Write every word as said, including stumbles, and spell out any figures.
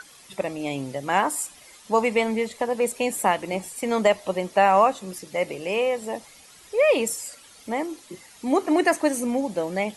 para mim ainda, mas vou vivendo um dia de cada vez, quem sabe, né? Se não der para aposentar, ótimo, se der, beleza. E é isso, né? Muitas coisas mudam, né?